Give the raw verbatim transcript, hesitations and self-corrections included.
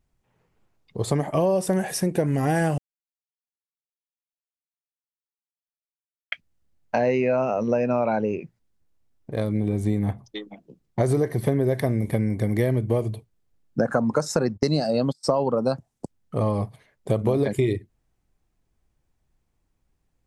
وسامح اه سامح حسين كان معاه. ايوه، الله ينور عليك. يا ابن اللذينه. عايز اقول لك الفيلم ده كان كان كان جامد برضه. ده كان مكسر الدنيا ايام الثوره ده. اه. طب بقول لك كان- ايه،